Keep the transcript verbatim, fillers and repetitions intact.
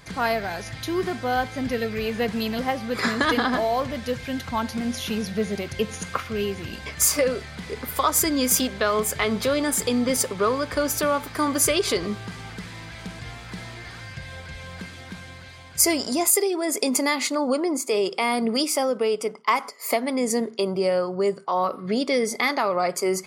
Hi Araz. To the births and deliveries that Meenal has witnessed in all the different continents she's visited. It's crazy. So, fasten your seatbelts and join us in this roller coaster of a conversation. So yesterday was International Women's Day, and we celebrated at Feminism India with our readers and our writers